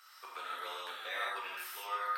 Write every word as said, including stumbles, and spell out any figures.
Open a roll of bare wooden floor.